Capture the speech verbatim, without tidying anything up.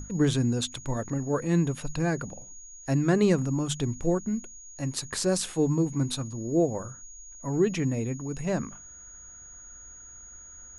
Labors in this department were indefatigable, and many of the most important and successful movements of the war originated with him.